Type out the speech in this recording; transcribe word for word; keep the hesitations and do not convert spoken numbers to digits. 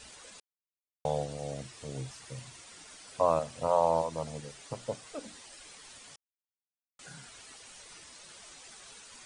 おー、そうですか。はい。ああ、なるほど。